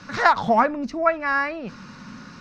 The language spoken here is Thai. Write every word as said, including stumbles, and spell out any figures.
แค่ขอให้มึงช่วยไง